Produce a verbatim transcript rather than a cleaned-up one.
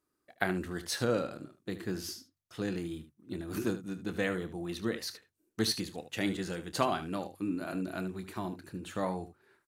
and return, because clearly, you know, the, the, the variable is risk. Risk is what changes over time, not and, and, and we can't control